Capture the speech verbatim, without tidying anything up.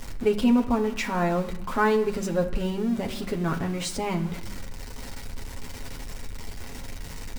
They came upon a child crying because of a pain that he could not understand.